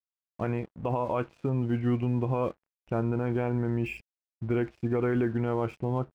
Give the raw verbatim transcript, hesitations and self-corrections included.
Hani daha açsın, vücudun daha kendine gelmemiş, direkt sigarayla güne başlamak